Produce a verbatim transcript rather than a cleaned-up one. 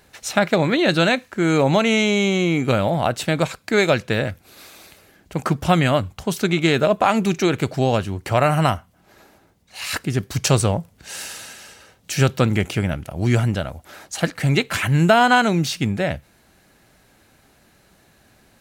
생각해보면 예전에 그 어머니가요, 아침에 그 학교에 갈 때 좀 급하면 토스트 기계에다가 빵 두 쪽 이렇게 구워가지고 계란 하나 딱 이제 붙여서 주셨던 게 기억이 납니다. 우유 한 잔하고. 사실 굉장히 간단한 음식인데